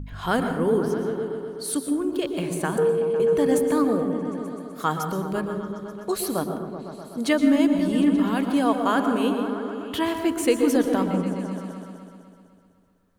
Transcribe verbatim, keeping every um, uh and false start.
हर रोज़ सुकून के एहसास पे तरसता हूँ, ख़ास तौर पर उस वक़्त जब मैं भीड़-भाड़ के औक़ात में ट्रैफ़िक से गुज़रता हूँ।